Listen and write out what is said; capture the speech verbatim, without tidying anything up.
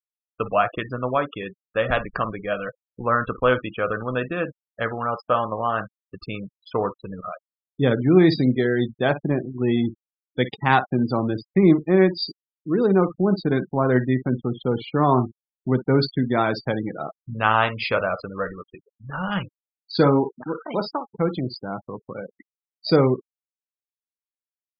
the black kids and the white kids. They had to come together, learn to play with each other, and when they did, everyone else fell in the line. The team soared to new heights. Yeah, Julius and Gary definitely the captains on this team, and it's really no coincidence why their defense was so strong with those two guys heading it up. Nine shutouts in the regular season. Nine. So Nine. Let's talk coaching staff real quick. So